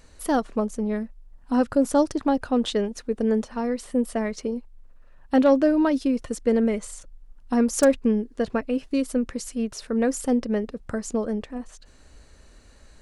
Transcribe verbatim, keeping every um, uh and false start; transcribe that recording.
Self, Monseigneur, I have consulted my conscience with an entire sincerity, and although my youth has been amiss, I am certain that my atheism proceeds from no sentiment of personal interest.